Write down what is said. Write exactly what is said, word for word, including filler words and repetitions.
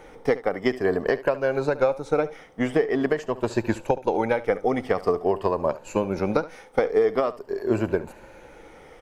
Tekrar getirelim ekranlarınıza. Galatasaray yüzde elli beş nokta sekiz topla oynarken on iki haftalık ortalama sonucunda Galatasaray özür dilerim.